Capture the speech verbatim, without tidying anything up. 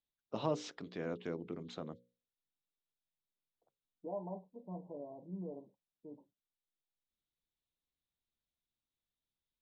Daha az sıkıntı yaratıyor bu durum sana. Ya mantıklı kanka ya bilmiyorum.